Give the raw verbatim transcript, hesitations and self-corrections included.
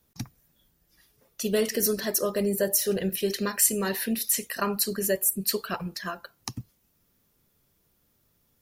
Die Weltgesundheitsorganisation empfiehlt maximal fünfzig Gramm zugesetzten Zucker am Tag.